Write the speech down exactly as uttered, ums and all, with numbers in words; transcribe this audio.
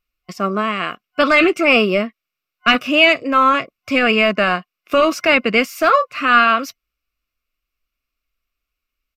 It's a laugh. But let me tell you, I can't not tell you the full scope of this. Sometimes